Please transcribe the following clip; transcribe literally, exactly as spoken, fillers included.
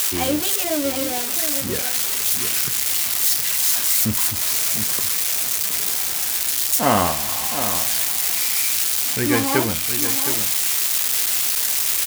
I think it was yeah. Yeah. Oh, oh. What are you guys doing? What are you guys doing?